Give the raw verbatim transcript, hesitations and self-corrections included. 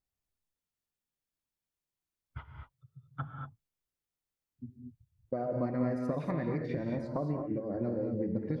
فما انا الصراحه ما لقيتش، انا اصحابي اللي هو انا بكتشف